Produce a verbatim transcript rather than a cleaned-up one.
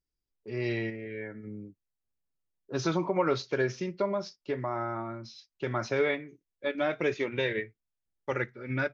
Eh, Estos son como los tres síntomas que más, que más se ven en una depresión leve. Correcto. En una